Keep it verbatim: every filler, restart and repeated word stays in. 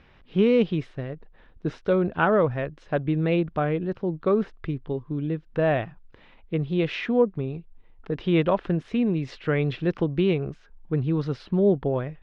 Here, he said, the stone arrowheads had been made by little ghost people who lived there, and he assured me that he had often seen these strange little beings when he was a small boy.